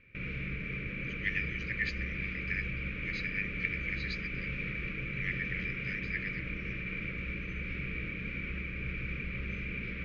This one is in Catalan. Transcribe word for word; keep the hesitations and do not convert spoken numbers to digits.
Els guanyadors d'aquesta modalitat passaren a la fase estatal com a representants de cada comuna.